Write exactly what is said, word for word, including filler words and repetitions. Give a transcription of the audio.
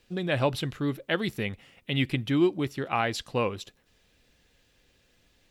something that helps improve everything, and you can do it with your eyes closed.